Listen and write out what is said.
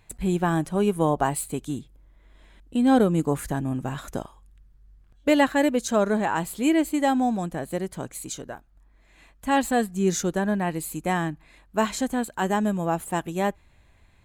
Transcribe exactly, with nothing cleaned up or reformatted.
پیوندهای وابستگی. اینا رو میگفتن اون وقتا. بالاخره به چهارراه اصلی رسیدم و منتظر تاکسی شدم. ترس از دیر شدن و نرسیدن، وحشت از عدم موفقیت